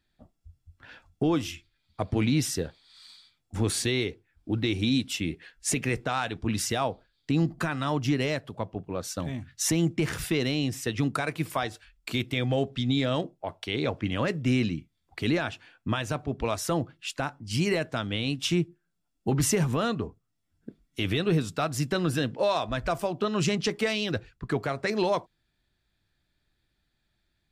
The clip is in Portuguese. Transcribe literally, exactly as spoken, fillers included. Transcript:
Hoje, a polícia, você, o Derrite, secretário policial, tem um canal direto com a população, Sim. sem interferência de um cara que faz, que tem uma opinião, ok, a opinião é dele, o que ele acha, mas a população está diretamente observando e vendo resultados e estando dizendo, ó, oh, mas tá faltando gente aqui ainda, porque o cara tá em loco.